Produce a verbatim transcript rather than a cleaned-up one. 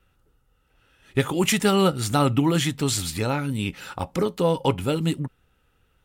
Jako učitel znal důležitost vzdělání a proto od velmi